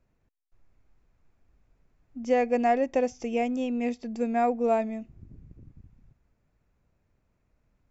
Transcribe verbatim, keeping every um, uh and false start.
диагональ это расстояние между двумя углами